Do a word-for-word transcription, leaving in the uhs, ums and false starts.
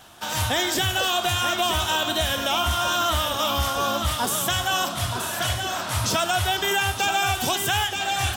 ای جناب ابا عبدالله السلام انشالله بمیرم برات حسین